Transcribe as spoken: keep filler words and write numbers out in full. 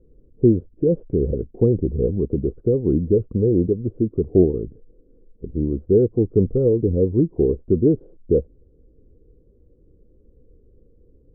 His jester had acquainted him with the discovery just made of the secret hoard, and he was therefore compelled to have recourse to this death.